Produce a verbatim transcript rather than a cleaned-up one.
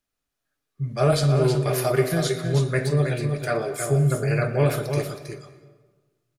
Va desenvolupar fàbriques amb un mètode que limitava el fum de manera molt efectiva.